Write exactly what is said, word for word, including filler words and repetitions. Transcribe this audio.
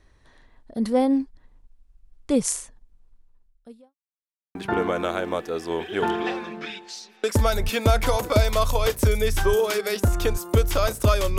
And then this. Ich bin in meiner Heimat, also, jo. Nix, meine Kinder Körper, ich mach heute nicht so, ey, welches Kind ist bitte eins, drei und